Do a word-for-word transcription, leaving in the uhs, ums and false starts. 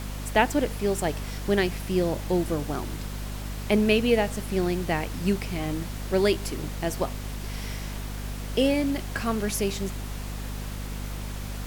So that's what it feels like when I feel overwhelmed. And maybe that's a feeling that you can relate to as well. In conversations